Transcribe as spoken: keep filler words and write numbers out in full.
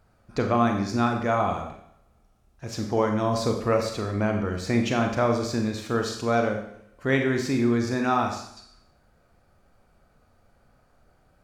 divine is not God. That's important also for us to remember. Saint John tells us in his first letter, greater is he who is in us